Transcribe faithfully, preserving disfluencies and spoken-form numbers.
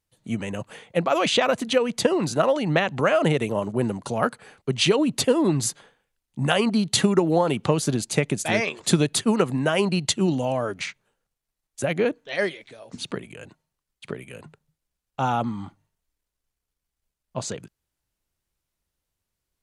you may know. And by the way, shout out to Joey Toons. Not only Matt Brown hitting on Wyndham Clark, but Joey Toons, ninety-two to one. He posted his tickets to, to the tune of ninety-two large. Is that good? There you go. It's pretty good. It's pretty good. Um, I'll save it.